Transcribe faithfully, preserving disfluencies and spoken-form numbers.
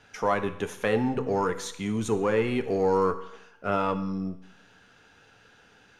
try to defend or excuse away or um,